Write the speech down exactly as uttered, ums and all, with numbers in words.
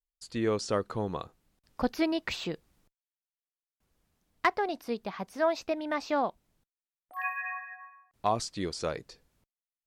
Osteosarcoma。骨肉腫。後について発音してみましょう。Osteocyte